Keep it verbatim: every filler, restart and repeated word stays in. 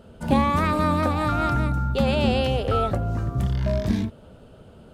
Cat, yeah.